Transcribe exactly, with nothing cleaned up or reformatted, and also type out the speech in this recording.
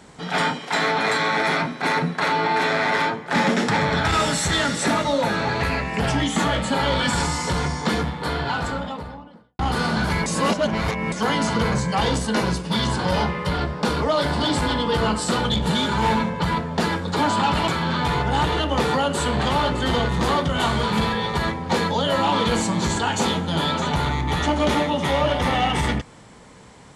Strange, but it was nice and it was peaceful. It really pleased me to be around so many people. Of course, having having more friends from going through the program with me. Later on, we did some sexy things. Took a couple photographs.